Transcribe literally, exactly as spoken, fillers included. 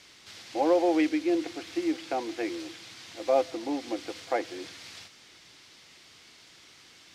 Moreover, we begin to perceive some things about the movement of prices